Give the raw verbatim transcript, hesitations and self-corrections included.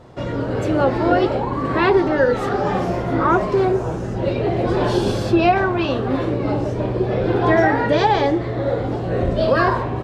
To avoid predators, often sharing their den with